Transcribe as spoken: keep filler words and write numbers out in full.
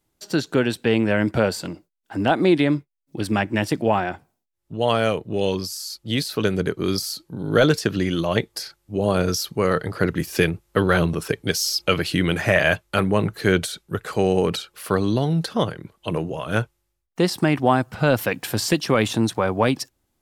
as good as being there in person, and that medium was magnetic wire. Wire was useful in that it was relatively light. Wires were incredibly thin, around the thickness of a human hair, and one could record for a long time on a wire. This made wire perfect for situations where weight